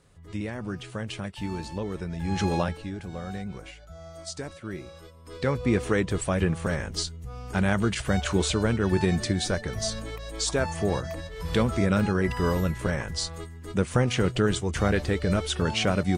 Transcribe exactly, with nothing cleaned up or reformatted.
The average French I Q is lower than the usual I Q to learn English. Step three. Don't be afraid to fight in France. An average French will surrender within two seconds. Step four. Don't be an underage girl in France. The French auteurs will try to take an upskirt shot of you